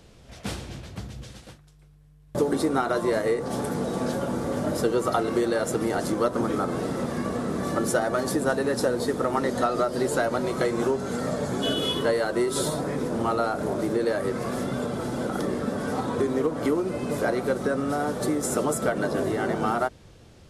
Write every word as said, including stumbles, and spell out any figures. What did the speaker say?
थोडीशी नाराजी आहे, सगळंच आलबेल आहे असं मी अजिबात म्हणणार नाही. पण साहेबांशी झालेल्या चर्चेप्रमाणे काल रात्री साहेबांनी काही निरोप, काही आदेश मला दिलेले आहेत. ते निरोप घेऊन कार्यकर्त्यांची समज काढण्यासाठी आणि महाराष्ट्र